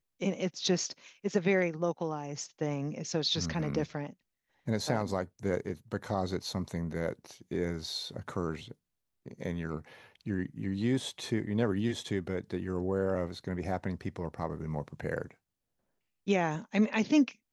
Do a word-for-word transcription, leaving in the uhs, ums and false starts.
it, it's just, it's a very localized thing. So it's just mm-hmm. kind of different. And it sounds um, like that it, because it's something that is occurs and you're, you're, you're used to, you're never used to, but that you're aware of it's going to be happening. People are probably more prepared. Yeah. I mean, I think